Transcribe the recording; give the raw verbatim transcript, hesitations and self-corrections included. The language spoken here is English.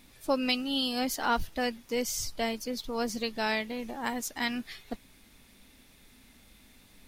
For many years after this digest was regarded as an